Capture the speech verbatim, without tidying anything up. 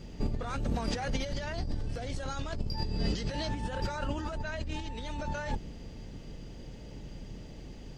प्रांत पहुंचा दिए जाए सही सलामत, जितने भी सरकार रूल बताएगी, नियम बताएगी।